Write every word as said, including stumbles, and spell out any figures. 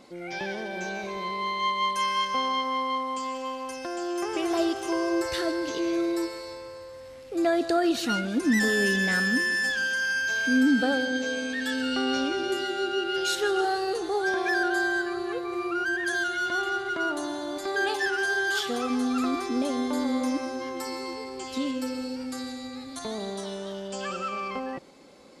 Pleiku thân yêu, nơi tôi rộng mười năm bơi sương buồn, nắng sớm nắng chiều.